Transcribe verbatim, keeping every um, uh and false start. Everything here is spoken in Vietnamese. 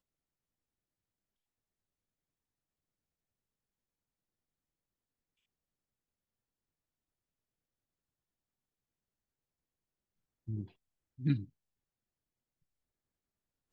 Ừ.